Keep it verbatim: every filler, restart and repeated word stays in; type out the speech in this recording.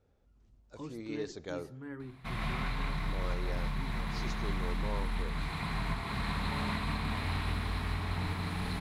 A few Ostley years ago, is married to my uh, sister-in-law Margaret